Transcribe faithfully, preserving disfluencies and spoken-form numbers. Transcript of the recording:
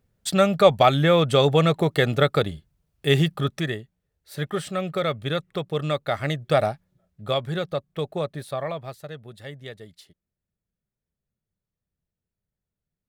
କୃଷ୍ଣଙ୍କ ବାଲ୍ୟ ଓ ଯୌବନକୁ କେନ୍ଦ୍ରକରି ଏହି କୃତିରେ ଶ୍ରୀକୃଷ୍ଣଙ୍କର ବୀରତ୍ୱପୂର୍ଣ୍ଣ କାହାଣୀ ଦ୍ୱାରା ଗଭୀର ତତ୍ତ୍ୱକୁ ଅତି ସରଳ ଭାଷାରେ ବୁଝାଇ ଦିଆଯାଇଛି ।